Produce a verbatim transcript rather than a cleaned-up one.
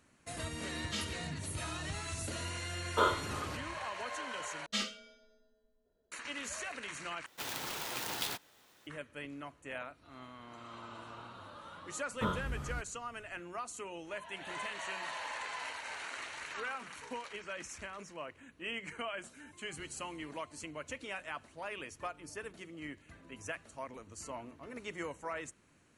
In his seventies night, he have been knocked out. Uh, which does leave Dermot, Joe Simon and Russell left in contention. Round four is a Sounds Like. You guys choose which song you would like to sing by checking out our playlist. But instead of giving you the exact title of the song, I'm going to give you a phrase